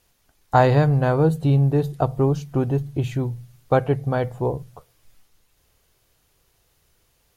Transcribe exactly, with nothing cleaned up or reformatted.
I have never seen this approach to this issue, but it might work.